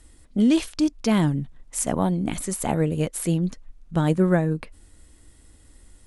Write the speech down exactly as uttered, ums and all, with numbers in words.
lifted down, so unnecessarily it seemed, by the rogue.